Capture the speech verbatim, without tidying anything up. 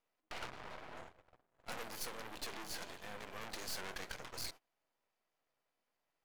आनंदीचं मन विचलित झालेलं आहे आणि म्हणून ते सगळं काही करत बसले.